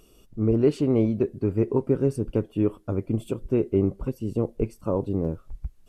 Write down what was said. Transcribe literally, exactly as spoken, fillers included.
Mais l'Échénéïde devait opérer cette capture avec une sûreté et une précision extraordinaires.